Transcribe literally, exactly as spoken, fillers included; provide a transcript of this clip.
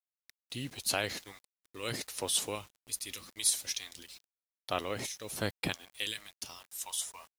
Die Bezeichnung Leuchtphosphor ist jedoch missverständlich, da Leuchtstoffe keinen elementaren Phosphor